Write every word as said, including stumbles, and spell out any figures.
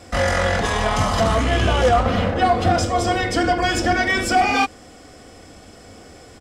Ja, Kasper, så det ikke til, der bliver skændet ind sammen.